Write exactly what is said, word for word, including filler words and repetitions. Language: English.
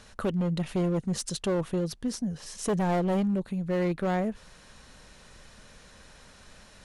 couldn't interfere with Mister Storefield's business, said Aileen, looking very grave.